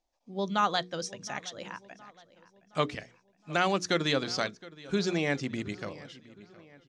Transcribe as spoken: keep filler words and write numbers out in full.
will not let those things actually happen. Okay. Now let's go to the other side. Who's in the anti-B B coalition?